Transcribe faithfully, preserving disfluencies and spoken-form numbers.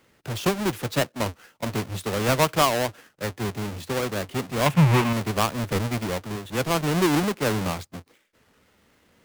personligt fortalt mig om den historie. Jeg er godt klar over, at det er en historie, der er kendt i offentligheden, men det var en vanvittig oplevelse. Jeg drak nemlig øl med Gary Marston.